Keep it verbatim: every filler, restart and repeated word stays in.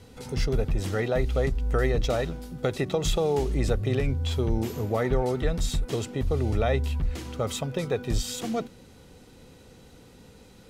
A shoe that is very lightweight, very agile, but it also is appealing to a wider audience, those people who like to have something that is somewhat